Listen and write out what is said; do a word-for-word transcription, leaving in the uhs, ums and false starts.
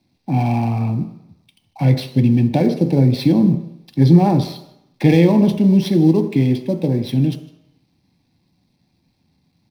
a, a experimentar esta tradición. Es más, creo, no estoy muy seguro que esta tradición es